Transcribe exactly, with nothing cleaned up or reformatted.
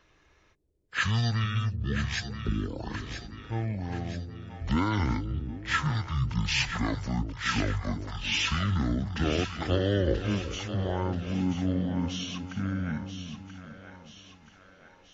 Judy was born. Hello. Then Judy discovered Jumbo Casino dot com. It's my little escape.